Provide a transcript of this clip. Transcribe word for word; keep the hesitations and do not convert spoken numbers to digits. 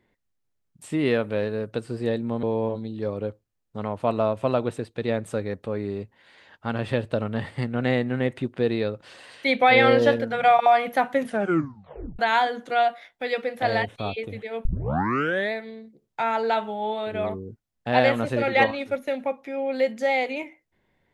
Sì, vabbè, penso sia il modo migliore. No, no, falla, falla questa esperienza che poi a una certa non è, non è- non è più periodo. Sì, poi a una certa Eh, dovrò iniziare a pensare ad altro, poi devo pensare eh, alla tesi, infatti, devo ehm, al lavoro. sì. È una Adesso serie sono di gli anni cose. forse un po' più leggeri.